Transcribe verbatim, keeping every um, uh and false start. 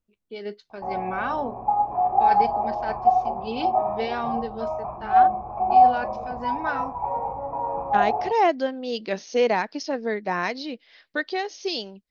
queira te fazer mal, pode começar a te seguir, ver aonde você tá e ir lá te fazer mal. Ai, credo, amiga, será que isso é verdade? Porque assim.